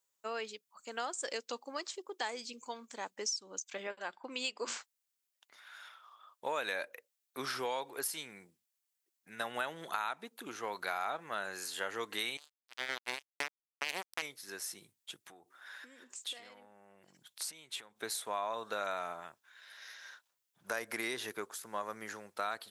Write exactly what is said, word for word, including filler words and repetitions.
Hoje, porque, nossa, eu tô com uma dificuldade de encontrar pessoas pra jogar comigo. Olha, eu jogo, assim, não é um hábito jogar, mas já joguei antes, assim, tipo, hum, tinha um, sim, tinha um pessoal da, da igreja que eu costumava me juntar, que